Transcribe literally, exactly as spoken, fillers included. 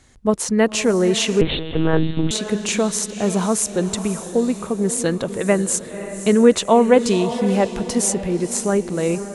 But naturally she wished the man whom she could trust as a husband to be wholly cognizant of events in which already he had participated slightly.